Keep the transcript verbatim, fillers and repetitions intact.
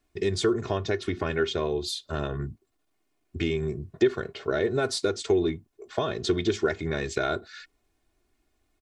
in certain contexts, we find ourselves um, being different, right? And that's that's totally fine. So we just recognize that.